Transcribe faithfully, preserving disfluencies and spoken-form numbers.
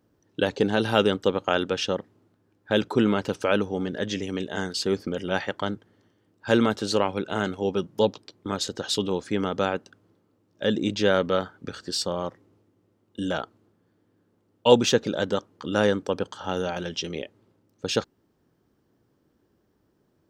لكن هل هذا ينطبق على البشر؟ هل كل ما تفعله من أجلهم الآن سيثمر لاحقا؟ هل ما تزرعه الآن هو بالضبط ما ستحصده فيما بعد؟ الإجابة باختصار لا، أو بشكل أدق لا ينطبق هذا على الجميع. فشخص